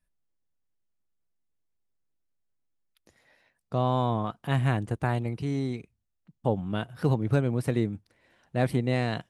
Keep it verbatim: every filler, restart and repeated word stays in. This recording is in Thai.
ก็อาหารสไตล์หนึ่งที่ผมอะคือผมมีเพื่อนเป็นมุสลิมแล้วทีเนี้ย